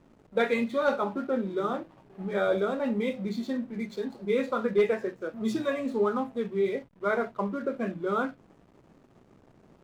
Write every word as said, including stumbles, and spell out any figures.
that ensure a computer learn uh, learn and make decision predictions based on the data sets. Machine learning is one of the way where a computer can learn